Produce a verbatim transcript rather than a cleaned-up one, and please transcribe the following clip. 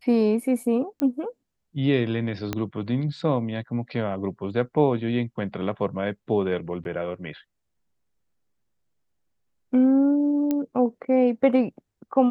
Sí, sí, sí. Ujú. Y él en esos grupos de insomnia como que va a grupos de apoyo y encuentra la forma de poder volver a dormir. Mm, ok, pero ¿y cómo